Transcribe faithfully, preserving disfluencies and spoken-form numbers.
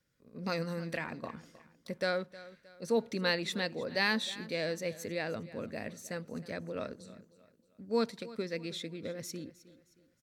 nagyon-nagyon drága. Tehát a, az optimális megoldás, ugye az egyszerű állampolgár szempontjából az volt, hogyha közegészségügybe veszi